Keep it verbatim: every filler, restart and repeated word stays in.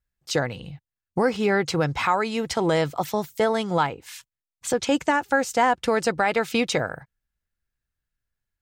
Journey. We're here to empower you to live a fulfilling life. So take that first step towards a brighter future.